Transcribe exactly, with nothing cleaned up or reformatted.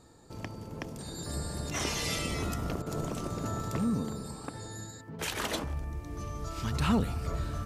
Ooh. My darling,